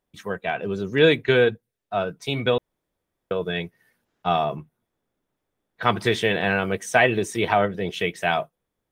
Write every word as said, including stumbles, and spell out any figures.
each workout. It was a really good uh, team building um, competition, and I'm excited to see how everything shakes out